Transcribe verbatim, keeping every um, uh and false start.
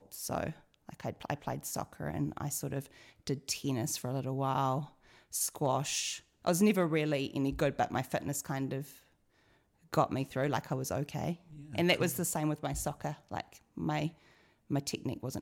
So like I, I played soccer and I sort of did tennis for a little while, squash. I was never really any good, but my fitness kind of got me through. Like I was okay. Yeah, and that cool. was the same with my soccer. Like my my technique wasn't